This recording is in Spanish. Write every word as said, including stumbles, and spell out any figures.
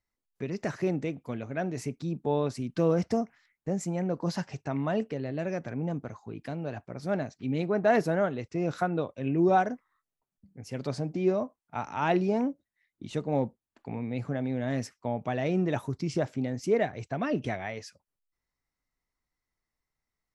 Pero esta gente, con los grandes equipos y todo esto, está enseñando cosas que están mal, que a la larga terminan perjudicando a las personas. Y me di cuenta de eso, ¿no? Le estoy dejando el lugar, en cierto sentido, a, a alguien, y yo como, como me dijo un amigo una vez, como paladín de la justicia financiera, está mal que haga eso.